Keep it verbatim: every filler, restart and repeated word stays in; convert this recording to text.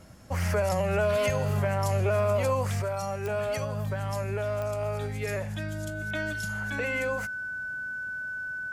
Found love, you found love, you found love, you found love, yeah. You